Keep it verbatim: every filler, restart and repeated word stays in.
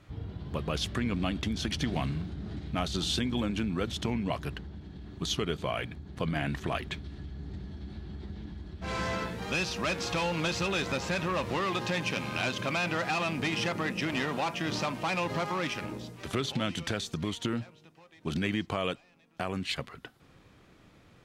But by spring of nineteen sixty-one, NASA's single-engine Redstone rocket was certified for manned flight. This Redstone missile is the center of world attention as Commander Alan B. Shepard, Junior watches some final preparations. The first man to test the booster was Navy pilot Alan Shepard.